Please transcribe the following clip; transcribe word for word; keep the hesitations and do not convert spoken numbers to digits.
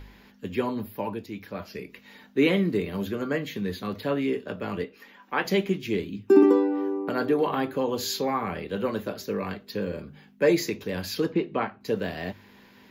a John Fogerty classic. The ending, I was going to mention this, and I'll tell you about it. I take a G and I do what I call a slide. I don't know if that's the right term. Basically, I slip it back to there